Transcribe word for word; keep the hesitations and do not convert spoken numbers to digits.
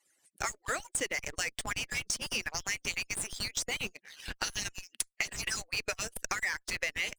our world today. Like twenty nineteen, online dating is a huge thing. Um, and I know we both are active in it.